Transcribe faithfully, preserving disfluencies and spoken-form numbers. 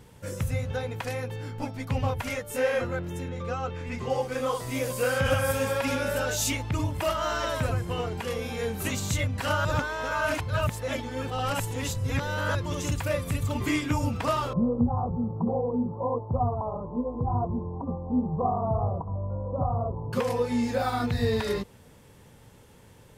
Sie sehen deine Fans, Publikum ab vierzehn. Rap ist illegal, wie Drogen aus Tiersen. Das ist dieser Shit, du weißt. Rapper drehen sich im Kreis. Aufs Ende fast nicht im durch ins Feld sitzt um wie Lumpa. Wir haben Koi Ota, wir haben Festival. Koirane.